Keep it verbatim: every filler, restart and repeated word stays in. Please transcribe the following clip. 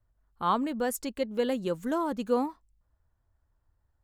Omni bus ticket விலை எவ்ளோ அதிகம்?